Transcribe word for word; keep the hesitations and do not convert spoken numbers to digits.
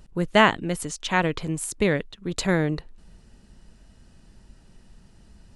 With that, Missus Chatterton's spirit returned.